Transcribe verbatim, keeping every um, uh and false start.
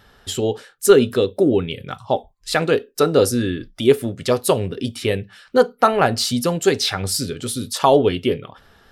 说这一个过年啊，吼，相对真的是跌幅比较重的一天。那当然其中最强势的就是超微电脑。